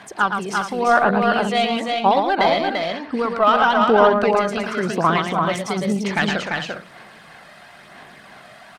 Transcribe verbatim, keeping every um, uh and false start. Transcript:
of these four amazing, all women, who were brought on board by Disney Cruise Line on this Disney treasure.